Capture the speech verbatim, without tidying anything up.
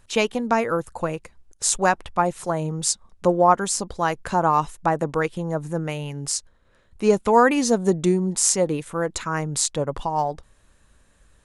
shaken by earthquake, swept by flames, the water supply cut off by the breaking of the mains. The authorities of the doomed city for a time stood appalled.